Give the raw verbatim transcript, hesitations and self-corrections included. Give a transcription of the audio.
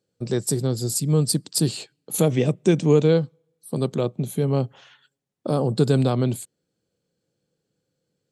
und letztlich neunzehnhundertsiebenundsiebzig verwertet wurde von der Plattenfirma äh, unter dem Namen